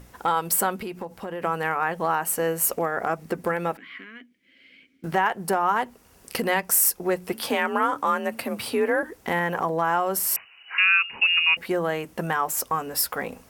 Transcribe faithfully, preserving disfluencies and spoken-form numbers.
Um, some people put it on their eyeglasses or uh, the brim of a hat. That dot connects with the camera on the computer and allows to manipulate the mouse on the screen.